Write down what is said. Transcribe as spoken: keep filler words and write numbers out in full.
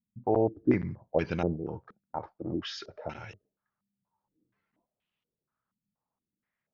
Bob dim oedd yn amlwg ar draws y cae.